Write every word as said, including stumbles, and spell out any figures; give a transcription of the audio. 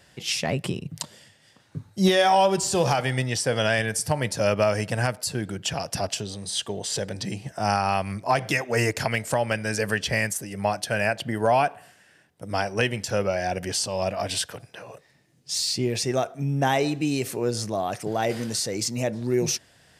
shaky. Yeah, I would still have him in your seventeen. It's Tommy Turbo. He can have two good chart touches and score seventy. Um, I get where you're coming from, and there's every chance that you might turn out to be right. But, mate, leaving Turbo out of your side, I just couldn't do it. Seriously, like maybe if it was like later in the season, you had real